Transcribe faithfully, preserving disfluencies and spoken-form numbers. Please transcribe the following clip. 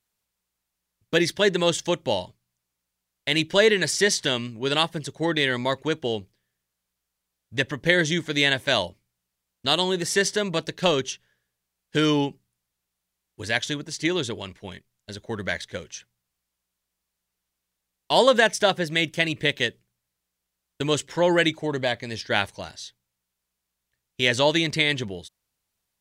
but he's played the most football. And he played in a system with an offensive coordinator, Mark Whipple, that prepares you for the N F L. Not only the system, but the coach, who was actually with the Steelers at one point as a quarterback's coach. All of that stuff has made Kenny Pickett the most pro-ready quarterback in this draft class. He has all the intangibles.